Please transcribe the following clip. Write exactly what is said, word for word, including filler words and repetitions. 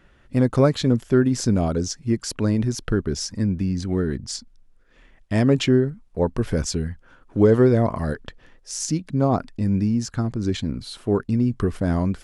In a collection of thirty sonatas, he explained his purpose in these words: "Amateur or professor, whoever thou art, seek not in these compositions for any profound